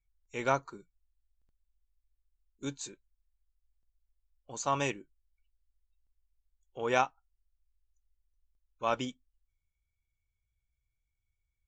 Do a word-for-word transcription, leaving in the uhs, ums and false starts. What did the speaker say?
描く、打つ、収める、親、わび